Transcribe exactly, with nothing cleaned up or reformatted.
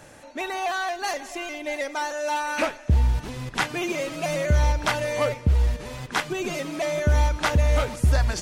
Million land seen in the man life. We getting there, right money. We getting there, right money. Seven